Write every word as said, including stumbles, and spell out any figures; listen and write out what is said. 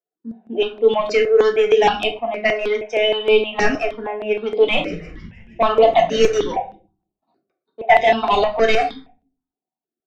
একটু মরিচের গুঁড়ো দিয়ে দিলাম। এখন এটা নেড়ে চেড়ে নিলাম। এখন আমি এর ভিতরে কর্নফ্লাওয়ারটা দিয়ে দিব। এটা যেন ভালো করে